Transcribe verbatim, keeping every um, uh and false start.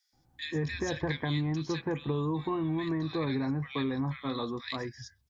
Este acercamiento se produjo en un momento de grandes problemas para los dos países.